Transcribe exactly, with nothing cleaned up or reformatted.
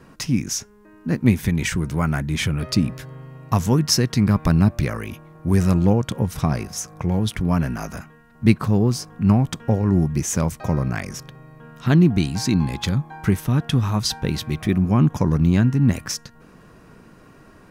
Tease. Let me finish with one additional tip. Avoid setting up an apiary with a lot of hives close to one another, because not all will be self-colonized. Honeybees in nature prefer to have space between one colony and the next.